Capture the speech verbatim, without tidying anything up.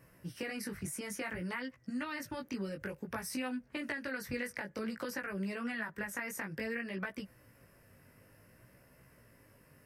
Ligera insuficiencia renal no es motivo de preocupación. En tanto, los fieles católicos se reunieron en la Plaza de San Pedro en el Vaticano